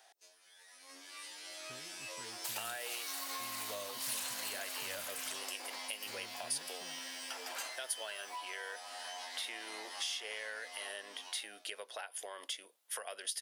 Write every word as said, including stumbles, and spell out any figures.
I love the idea of doing it in any way possible. That's why I'm here, to share and to give a platform to for others to